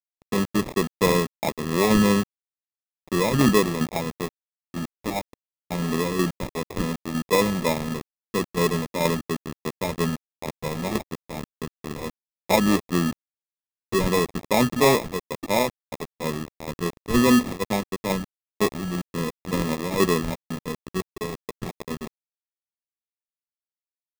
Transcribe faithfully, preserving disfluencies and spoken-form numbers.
consisted of owners who only little in politics, who stopped on the road that were currently going down the footnote in the politics of something of the most responsibility. Obviously, we are responsible of the cost of the of the freedom of the consequence that we need to learn a road or not.